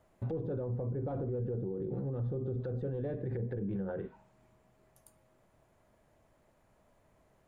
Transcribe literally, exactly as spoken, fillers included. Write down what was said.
composta da un fabbricato viaggiatori, una sottostazione elettrica e tre binari.